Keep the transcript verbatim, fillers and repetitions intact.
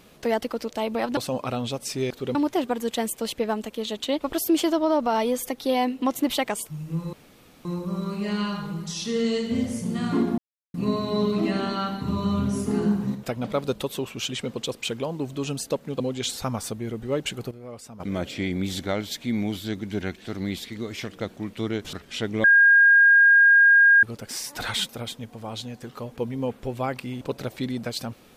to ja tylko tutaj, bo ja... To są aranżacje, które... W domu też bardzo często śpiewam takie rzeczy. Po prostu mi się to podoba, jest takie mocny przekaz. Moja ojczyzna, moja Polska. Tak naprawdę to, co usłyszeliśmy podczas przeglądu, w dużym stopniu ta młodzież sama sobie robiła i przygotowywała sama. Maciej Mizgalski, muzyk, dyrektor Miejskiego Ośrodka Kultury Przeglądu. Tak strasznie, strasznie poważnie, tylko pomimo powagi potrafili dać tam